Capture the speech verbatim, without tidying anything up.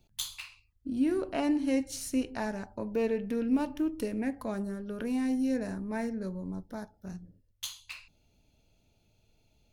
U N H C R obedo dul matute me konyo luring ayela ma i lobo mapatpat.